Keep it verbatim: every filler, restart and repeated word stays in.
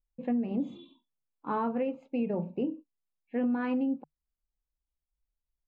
different means average speed of the remaining